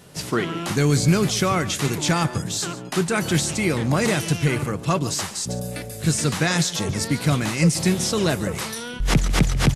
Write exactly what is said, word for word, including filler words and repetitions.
It's free. There was no charge for the choppers, but Doctor Steele might have to pay for a publicist, because Sebastian has become an instant celebrity.